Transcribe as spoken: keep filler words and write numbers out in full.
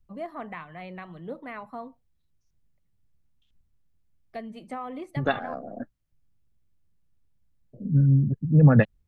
Có biết hòn đảo này nằm ở nước nào không? Cần chị cho list đáp án không? Dạ, ừm, nhưng mà để